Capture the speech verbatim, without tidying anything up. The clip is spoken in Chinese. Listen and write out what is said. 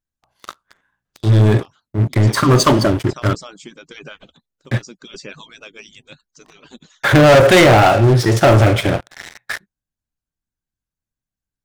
就是你给唱都唱不上去。唱不上去的，对的，特别是搁浅后面那个音的，真的。对呀、啊，那谁唱得上去啊？